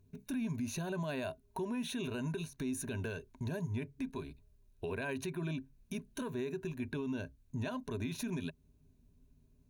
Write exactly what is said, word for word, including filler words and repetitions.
ഇത്രയും വിശാലമായ commercial rental space കണ്ട് ഞാൻ ഞെട്ടിപ്പോയി. ഒരാഴ്ചയ്ക്കുള്ളിൽ ഇത്ര വേഗത്തിൽ കിട്ടുമെന്ന് ഞാൻ പ്രതീക്ഷിച്ചിരുന്നില്ല.